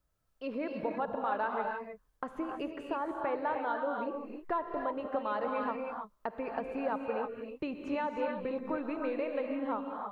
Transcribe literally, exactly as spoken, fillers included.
ਇਹ ਬਹੁਤ ਮਾੜਾ ਹੈ। ਅਸੀਂ ਇੱਕ ਸਾਲ ਪਹਿਲਾਂ ਨਾਲੋਂ ਵੀ ਘੱਟ ਮਨੀ ਕਮਾ ਰਹੇ ਹਾਂ ਅਤੇ ਅਸੀਂ ਆਪਣੇ ਟੀਚਿਆਂ ਦੇ ਬਿਲਕੁਲ ਵੀ ਨੇੜੇ ਨਹੀਂ ਹਾਂ।